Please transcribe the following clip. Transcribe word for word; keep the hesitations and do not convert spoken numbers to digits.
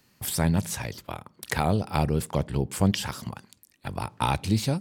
seiner Zeit war. Karl Adolf Gottlob von Schachmann. Er war Adlicher